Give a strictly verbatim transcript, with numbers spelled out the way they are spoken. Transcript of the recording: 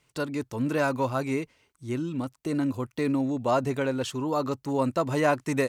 ಡಾಕ್ಟರ್ಗೆ ತೊಂದ್ರೆ ಆಗೋ ಹಾಗೆ ಎಲ್ಲ್ ಮತ್ತೆ ನಂಗ್ ಹೊಟ್ಟೆನೋವು, ಬಾಧೆಗಳೆಲ್ಲ ಶುರುವಾಗತ್ವೋ ಅಂತ ಭಯ ಆಗ್ತಿದೆ.